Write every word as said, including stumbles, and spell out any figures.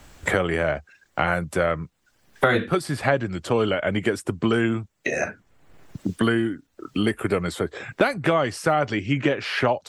curly hair, and um, Very... he puts his head in the toilet and he gets the blue, yeah, blue liquid on his face. That guy, sadly, he gets shot